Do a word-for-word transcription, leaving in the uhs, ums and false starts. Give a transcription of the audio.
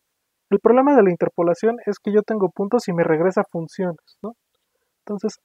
El problema de la interpolación es que yo tengo puntos y me regresa funciones, ¿no? Entonces,